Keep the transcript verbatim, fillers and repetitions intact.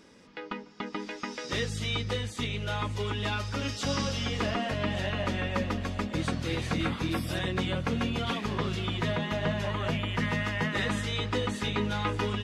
देसी देसी ना बोलिया कर छोरी रे, इस देसी की फैनिया दुनिया हो रही रे। देसी देसी ना बोलिया